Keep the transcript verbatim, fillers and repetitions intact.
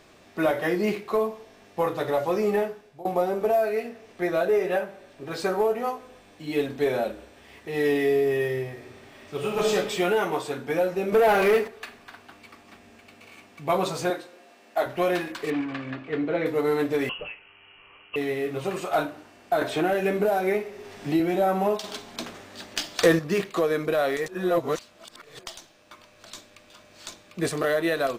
placa y disco, portacrapodina, bomba de embrague, pedalera, reservorio y el pedal. Eh, nosotros si accionamos el pedal de embrague, vamos a hacer actuar el, el embrague propiamente dicho. Eh, nosotros al accionar el embrague, liberamos el disco de embrague, lo cual desembragaría el auto.